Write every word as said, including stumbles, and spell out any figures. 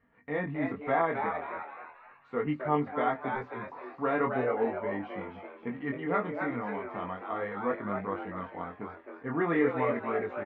and he's a bad guy. So he comes back to this incredible ovation. If, if you haven't seen it in a long time, I, I recommend brushing up on it because it really is one of the greatest